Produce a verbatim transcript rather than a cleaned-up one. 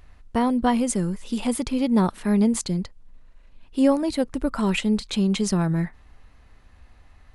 Bound by his oath, he hesitated not for an instant. He only took the precaution to change his armor.